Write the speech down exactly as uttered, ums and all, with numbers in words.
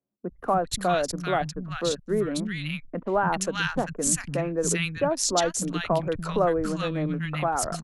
which caused Clara to blush at the first reading, and to laugh at the second, saying that it was just like him to call her Chloe when her name was Clara.